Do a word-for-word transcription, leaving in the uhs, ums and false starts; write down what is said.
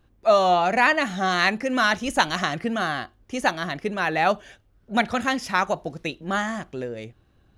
เอ่อร้านอาหารขึ้นมาที่สั่งอาหารขึ้นมาที่สั่งอาหารขึ้นมาแล้วมันค่อนข้างช้ากว่าปกติมากเลย